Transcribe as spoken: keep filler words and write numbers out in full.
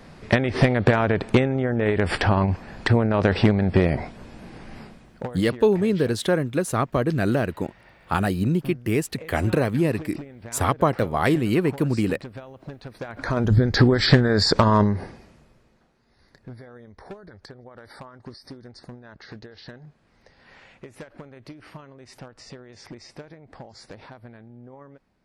anything about it in your native tongue to another human being. எப்பவுமே இந்த ரெஸ்டாரண்ட்ல சாப்பாடு நல்லா இருக்கும். ஆனா இன்னைக்கு டேஸ்ட் கண்றாவியா இருக்கு. சாப்பாட்டை வாயிலேயே வைக்க முடியல. Very important, and what I find with students from that tradition is that when they do finally start seriously studying Pulse, they have an enormous